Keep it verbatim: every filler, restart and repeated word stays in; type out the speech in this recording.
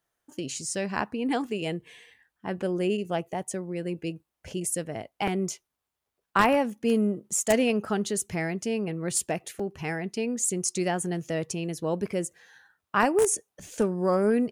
She's so happy and healthy. And I believe like that's a really big piece of it. And I have been studying conscious parenting and respectful parenting since two thousand thirteen as well, because I was thrown